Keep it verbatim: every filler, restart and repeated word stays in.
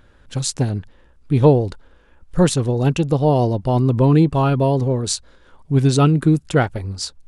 Just then, behold, Percival entered the hall upon the bony piebald horse, with his uncouth trappings.